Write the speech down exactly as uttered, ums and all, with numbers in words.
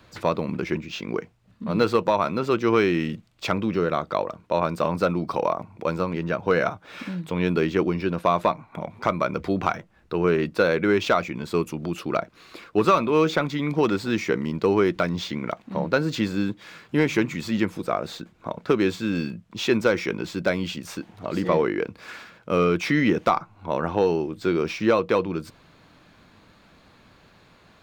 发动我们的选举行为啊。那时候包含那时候就会强度就会拉高了，包含早上站路口啊，晚上演讲会啊，中间的一些文宣的发放，哦，看板的铺排。都会在六月下旬的时候逐步出来。我知道很多乡亲或者是选民都会担心啦，哦，但是其实因为选举是一件复杂的事，好，特别是现在选的是单一席次啊，立法委员，呃，区域也大，好，然后这个需要调度的。